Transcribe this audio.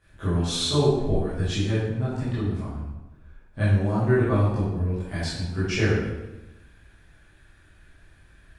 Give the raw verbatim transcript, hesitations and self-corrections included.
girl so poor that she had nothing to live on, and wandered about the world asking for charity.